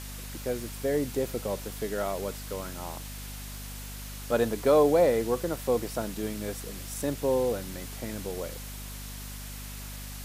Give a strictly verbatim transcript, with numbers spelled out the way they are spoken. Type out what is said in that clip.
because it's very difficult to figure out what's going on. But in the Go way, we're going to focus on doing this in a simple and maintainable way.